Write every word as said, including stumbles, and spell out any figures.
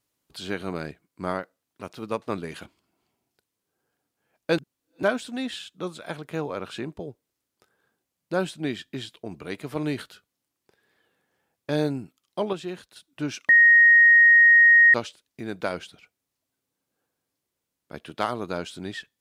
te zeggen mij, maar laten we dat maar liggen. En duisternis, dat is eigenlijk heel erg simpel. Duisternis is het ontbreken van licht. En alle zicht dus tast in het duister. Bij totale duisternis